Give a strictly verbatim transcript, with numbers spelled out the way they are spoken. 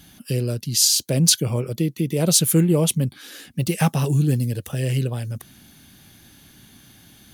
eller de spanske hold, og det, det, det er der selvfølgelig også, men, men det er bare udlændinge, der præger hele vejen med.